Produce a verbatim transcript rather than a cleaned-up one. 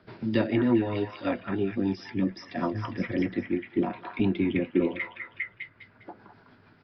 The inner walls are uneven slopes down to the relatively flat interior floor.